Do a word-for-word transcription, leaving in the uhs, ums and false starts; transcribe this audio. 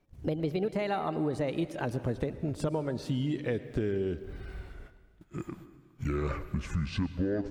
Men hvis vi nu taler om U S A et, altså præsidenten, så må man sige, at... Øh, ja, hvis vi ser bort